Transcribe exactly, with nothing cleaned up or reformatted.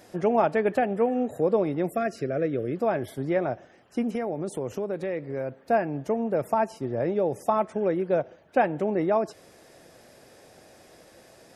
中啊，这个战中活动已经发起来了有一段时间了。今天我们所说的这个战中的发起人又发出了一个战中的邀请。